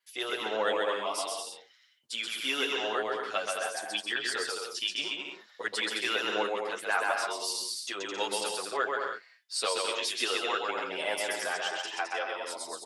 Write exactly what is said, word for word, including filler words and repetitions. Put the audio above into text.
Feel it more in your muscles. Do you feel it more because that's weaker, so it's fatiguing? Or do you feel it more because that muscle's doing most of the work, so you just feel it working and the answer is actually to have the other muscles work